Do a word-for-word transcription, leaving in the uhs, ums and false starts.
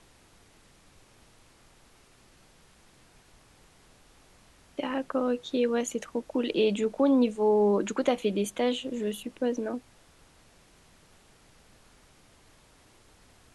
D'accord, ok, ouais, c'est trop cool. Et du coup, niveau... Du coup, t'as fait des stages, je suppose, non?